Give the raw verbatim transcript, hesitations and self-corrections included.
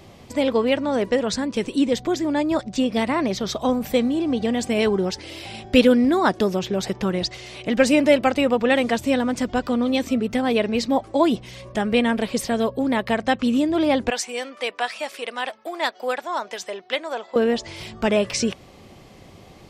Del gobierno de Pedro Sánchez, y después de un año llegarán esos once mil millones de euros, pero no a todos los sectores. El presidente del Partido Popular en Castilla-La Mancha, Paco Núñez, invitaba ayer mismo. Hoy también han registrado una carta pidiéndole al presidente Paje a firmar un acuerdo antes del pleno del jueves para exigir